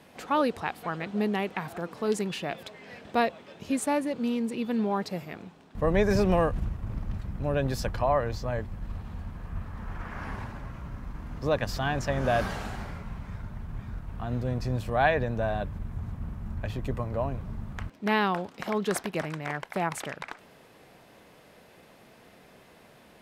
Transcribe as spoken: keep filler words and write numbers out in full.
trolley platform at midnight after closing shift. But he says it means even more to him. For me, this is more, more than just a car. It's like, it's like a sign saying that I'm doing things right and that I should keep on going. Now, he'll just be getting there faster.